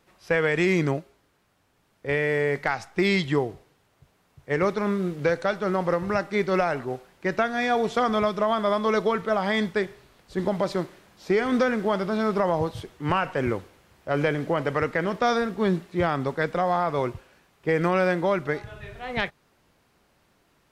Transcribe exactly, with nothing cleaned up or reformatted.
Severino, eh, Castillo, el otro, descarto el nombre, un blanquito largo, que están ahí abusando en la otra banda, dándole golpe a la gente sin compasión. Si es un delincuente, está haciendo trabajo, mátenlo al delincuente, pero el que no está delincuenciando, que es trabajador, que no le den golpe.